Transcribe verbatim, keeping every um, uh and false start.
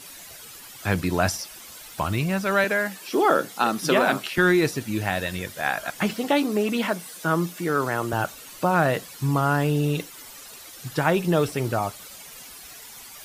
I'd be less funny as a writer. Sure. Um, so yeah. I'm curious if you had any of that. I think I maybe had some fear around that, but my diagnosing doc